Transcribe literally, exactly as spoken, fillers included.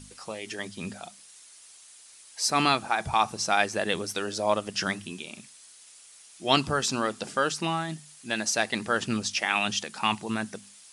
the clay drinking cup. Some have hypothesized that it was the result of a drinking game. One person wrote the first line, then a second person was challenged to complement the